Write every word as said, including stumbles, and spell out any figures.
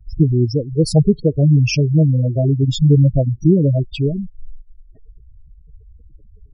Est-ce que vous ressentez qu'il y a quand même un changement dans l'évolution des mentalités à l'heure actuelle?